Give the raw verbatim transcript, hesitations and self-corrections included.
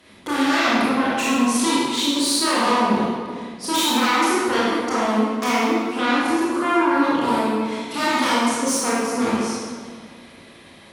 Diana cannot truly sleep, she is so lonely. So she rises at break of day and, flying through the cool morning air, can gaze the stork's nest.